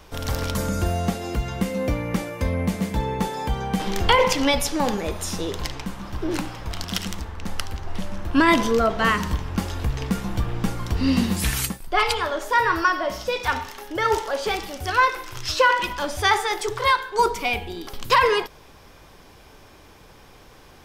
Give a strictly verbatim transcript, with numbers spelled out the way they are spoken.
ერთი მეც მომეცი. მადლობა. დანიელო, სანამ მაგას შეჭამ, მე უკვე შენთვის მაგ შაპიტოს სასაჩუქრა ყუთები. თან